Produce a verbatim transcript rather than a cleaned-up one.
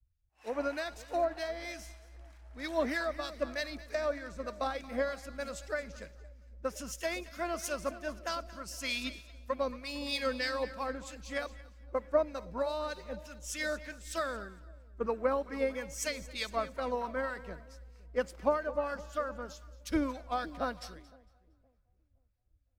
Over the next four days, we will hear about the many failures of the Biden-Harris administration. The sustained criticism does not proceed from a mean or narrow partisanship, but from the broad and sincere concern for the well-being and safety of our fellow Americans. It's part of our service to our country.